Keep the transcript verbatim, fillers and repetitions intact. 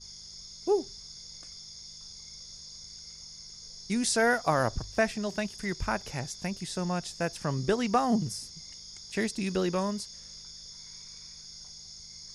Woo. You, sir, are a professional. Thank you for your podcast. Thank you so much. That's from Billy Bones. Cheers to you, Billy Bones.